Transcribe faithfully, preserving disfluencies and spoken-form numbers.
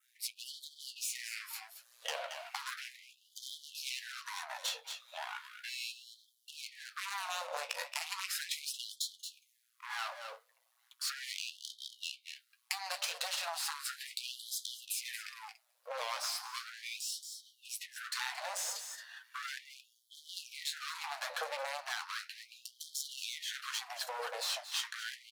Forward is Shigure,